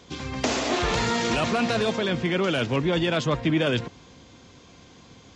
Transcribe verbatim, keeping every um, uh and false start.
La planta de Opel en Figueruelas volvió ayer a su actividad.